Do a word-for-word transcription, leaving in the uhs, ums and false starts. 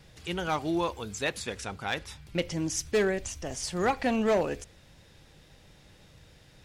innerer Ruhe und Selbstwirksamkeit mit dem Spirit des Rock'n'Rolls.